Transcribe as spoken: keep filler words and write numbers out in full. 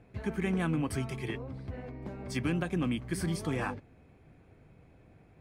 プレミアムもついてくる。自分だけのミックスリストや